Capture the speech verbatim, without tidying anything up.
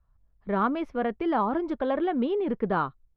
ராமேஸ்வரத்தில் ஆரஞ்சு கலர்ல மீன் இருக்குதா?